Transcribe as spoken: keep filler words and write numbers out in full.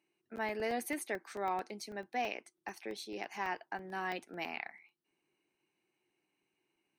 My little sister crawled into my bed after she had had a nightmare.